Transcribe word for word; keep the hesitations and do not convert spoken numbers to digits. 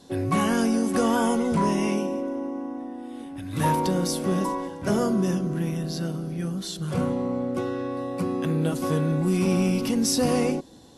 And now you've gone away and left us with the memories of your smile, and nothing we can say